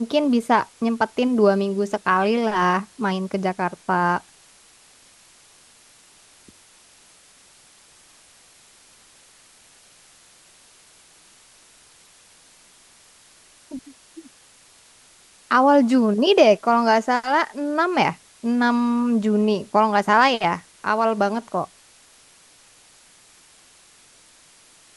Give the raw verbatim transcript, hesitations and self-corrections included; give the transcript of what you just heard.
Mungkin bisa nyempetin dua minggu sekali lah main ke Jakarta. Awal Juni deh, kalau nggak salah enam ya, enam Juni. Kalau nggak salah ya, awal banget kok.